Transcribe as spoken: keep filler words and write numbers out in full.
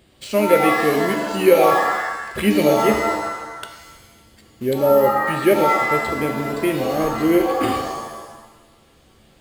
Chambre avec euh, multi-prise, euh, on va dire. Il y en a plusieurs, je ne peux pas trop bien vous montrer, il y en a un, deux,